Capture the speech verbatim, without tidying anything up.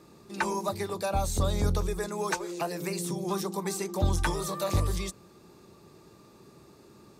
Novo, aquilo que era sonho, eu tô vivendo hoje. Já levei isso hoje, eu comecei com os dois, um trajeto de